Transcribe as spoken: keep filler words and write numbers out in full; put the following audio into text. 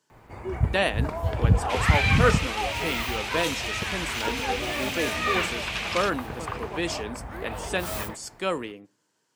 Then, when Cao Cao personally came to avenge his kinsman, Liu Bei's forces burned his provisions and sent him scurrying.